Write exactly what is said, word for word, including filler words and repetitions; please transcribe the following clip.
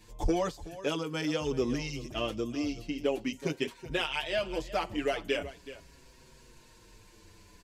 course, L M A O, the league, uh, the league, he don't be cooking. Now, I am going to stop you right there.